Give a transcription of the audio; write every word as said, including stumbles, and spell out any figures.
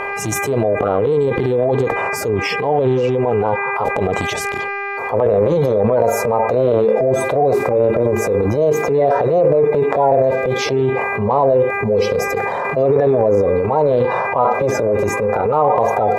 Система управления переводит с ручного режима на автоматический. В этом видео мы рассмотрели устройство и принцип действия хлебопекарных печей малой мощности. Благодарю вас за внимание. Подписывайтесь на канал, поставьте